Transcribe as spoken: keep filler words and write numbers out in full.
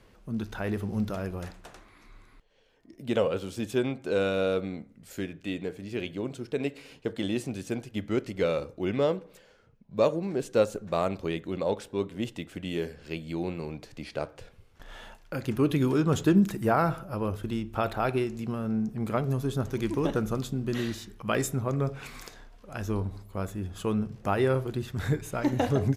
und Teile vom Unterallgäu. Genau, also Sie sind ähm, für, die, für diese Region zuständig. Ich habe gelesen, Sie sind gebürtiger Ulmer. Warum ist das Bahnprojekt Ulm-Augsburg wichtig für die Region und die Stadt? Gebürtiger Ulmer stimmt, ja, aber für die paar Tage, die man im Krankenhaus ist nach der Geburt, ansonsten bin ich Weißenhorner, also quasi schon Bayer, würde ich mal sagen.